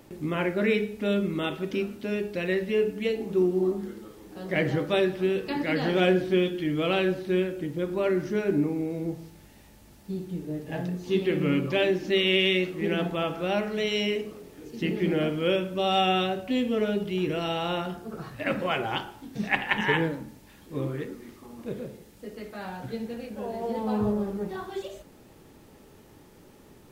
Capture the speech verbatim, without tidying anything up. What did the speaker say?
Marguerite, ma petite, t'as les yeux bien doux. Quand, quand je pense, quand, quand je lance, tu balances, tu fais voir le genou. Si tu veux danser, si tu veux danser, tu n'as pas parlé. Si, si tu ne veux pas, tu me le diras. Voilà. Oui. C'était pas bien terrible. Oh.